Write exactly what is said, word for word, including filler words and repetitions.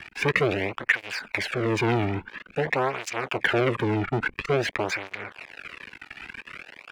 Secondly, because, as far as I know, that guy is like a carved in, please pass over.